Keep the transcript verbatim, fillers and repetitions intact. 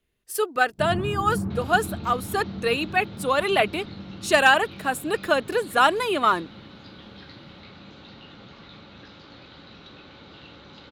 سُہ برطانوی اوس دۄہس اوسط ترٛیٚیہ پیٹھٕ ژورِ لٹہ شرارت کھسنہٕ خٲطرٕ زاننہٕ یوان۔